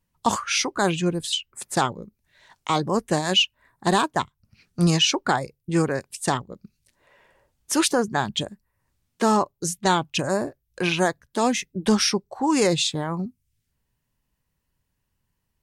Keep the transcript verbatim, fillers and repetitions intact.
Och, szukasz dziury w, w całym. Albo też rada, nie szukaj dziury w całym. Cóż to znaczy? To znaczy, że ktoś doszukuje się